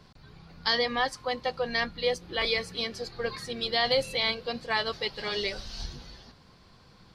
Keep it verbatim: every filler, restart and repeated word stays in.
Además cuenta con amplias playas y en sus proximidades se ha encontrado petróleo.